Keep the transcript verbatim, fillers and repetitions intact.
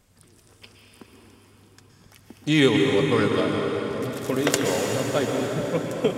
いい音が取れた。これ以上はお腹痛い。